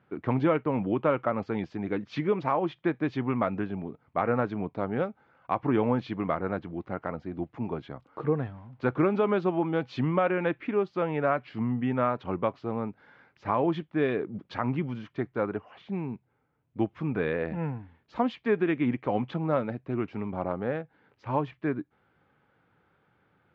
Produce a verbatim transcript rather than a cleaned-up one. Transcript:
경제 활동을 못할 가능성이 있으니까 지금 사오십 대 때 집을 만들지 못, 마련하지 못하면 앞으로 영원히 집을 마련하지 못할 가능성이 높은 거죠. 그러네요. 자, 그런 점에서 보면 집 마련의 필요성이나 준비나 절박성은 사오십 대 장기 무주택자들이 훨씬 높은데 음. 삼십 대들에게 이렇게 엄청난 혜택을 주는 바람에 사오십 대